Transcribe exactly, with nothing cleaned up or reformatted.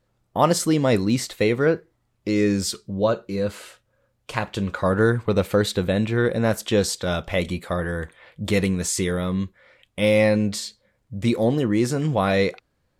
Honestly, my least favorite is what if Captain Carter were the first Avenger, and that's just uh, Peggy Carter getting the serum. And the only reason why